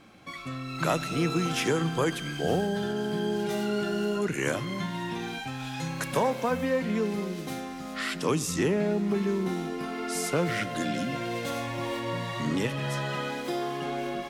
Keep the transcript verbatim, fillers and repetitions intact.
Как не вычерпать моря? Кто поверил, что землю сожгли? Нет,